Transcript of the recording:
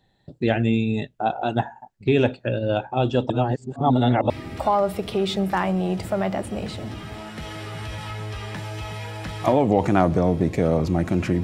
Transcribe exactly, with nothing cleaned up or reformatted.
يعني انا احكي لك حاجه تماما انا qualifications that I need for my designation. I love working at Bell because my country